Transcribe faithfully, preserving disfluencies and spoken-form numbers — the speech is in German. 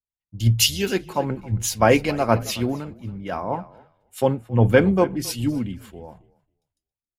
Die Tiere kommen in zwei Generationen im Jahr von November bis Juli vor.